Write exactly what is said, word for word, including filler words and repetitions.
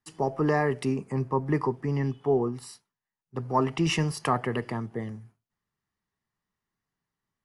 His popularity in public opinion polls, the politician started a campaign.